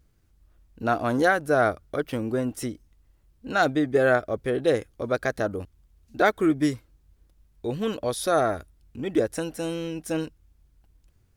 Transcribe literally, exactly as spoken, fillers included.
Na ɔnyɛ adze a ɔtwe ngua nti na ber biara ɔpɛ dɛ ɔbɛkata do. Da kor bi, ohun ɔsɔ a ne dua tsentsentsen